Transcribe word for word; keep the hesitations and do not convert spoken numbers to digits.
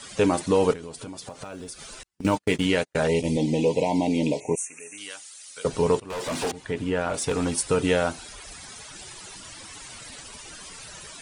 temas lóbregos, temas fatales. No quería caer en el melodrama ni en la cursilería, pero por otro lado tampoco quería hacer una historia